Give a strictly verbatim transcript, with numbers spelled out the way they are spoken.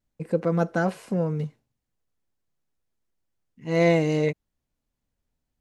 Fica pra matar a fome. É, é.